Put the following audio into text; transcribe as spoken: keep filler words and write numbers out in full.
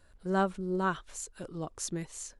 Love laughs at locksmiths.